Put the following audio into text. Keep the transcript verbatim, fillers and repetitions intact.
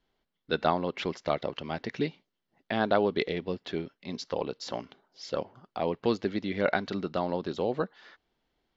The download should start automatically, and I will be able to install it soon. So I will pause the video here until the download is over.